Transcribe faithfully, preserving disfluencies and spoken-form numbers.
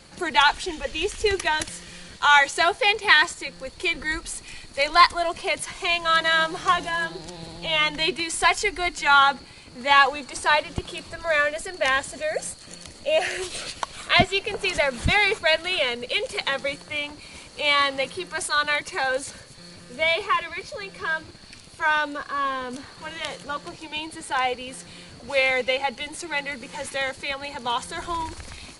for adoption, but these two goats are so fantastic with kid groups. They let little kids hang on them, hug them, and they do such a good job that we've decided to keep them around as ambassadors. And as you can see, they're very friendly and into everything, and they keep us on our toes. They had originally come from um, one of the local humane societies where they had been surrendered because their family had lost their home,